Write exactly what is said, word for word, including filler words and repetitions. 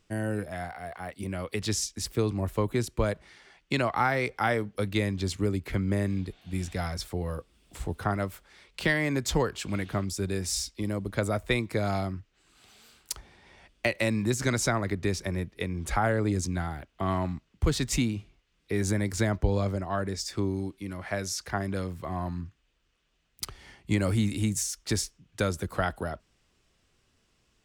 I, I, you know, it just it feels more focused. But, you know, I, I again, just really commend these guys for, for kind of carrying the torch when it comes to this, you know, because I think, um, and, and this is going to sound like a diss, and it, it entirely is not. Um, Pusha T is an example of an artist who, you know, has kind of, um, you know, he he's just does the crack rap